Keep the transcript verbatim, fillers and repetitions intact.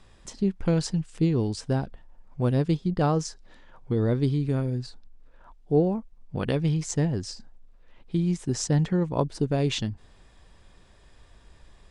A sensitive person feels that whatever he does, wherever he goes, or whatever he says, he is the center of observation.